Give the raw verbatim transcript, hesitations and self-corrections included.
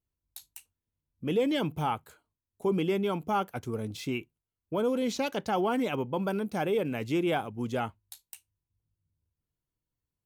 Millennium Park, ko Millennium Park a Turance, wani wurin shaƙatawa ne a babban birnin tarayyar Najeriya, Abuja.